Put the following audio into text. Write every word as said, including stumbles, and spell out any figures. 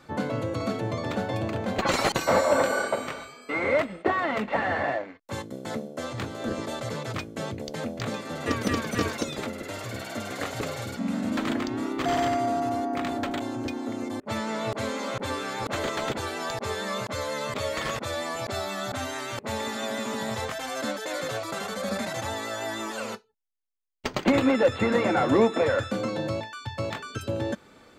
It's dine time! Give me the chili and a root beer.